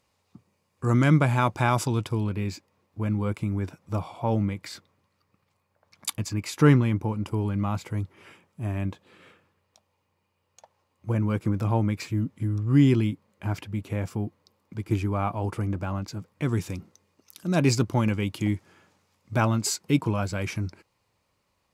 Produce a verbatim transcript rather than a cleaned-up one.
Remember how powerful a tool it is when working with the whole mix. It's an extremely important tool in mastering, and when working with the whole mix, you, you really have to be careful because you are altering the balance of everything. And that is the point of E Q, balance, equalization.